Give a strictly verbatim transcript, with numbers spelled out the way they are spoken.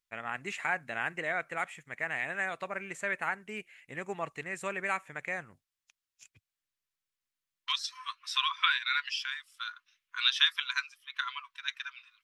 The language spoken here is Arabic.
انا ما عنديش حد، انا عندي لعيبه ما بتلعبش في مكانها، يعني انا يعتبر اللي ثابت عندي انيجو مارتينيز هو اللي بيلعب في مكانه. بص هو بصراحة يعني أنا مش شايف، أنا شايف اللي هانز فليك عمله كده كده من